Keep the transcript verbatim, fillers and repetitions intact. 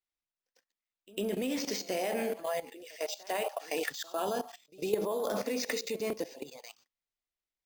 Yn de measte stêden mei in universiteit of hegeskoalle wie wol in Fryske studinteferiening.